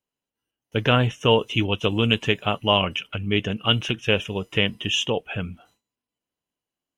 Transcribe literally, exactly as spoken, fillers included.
The guy thought he was a lunatic at large and made an unsuccessful attempt to stop him.